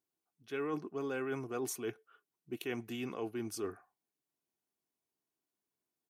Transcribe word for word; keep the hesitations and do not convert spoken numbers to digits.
Gerald Valerian Wellesley became Dean of Windsor.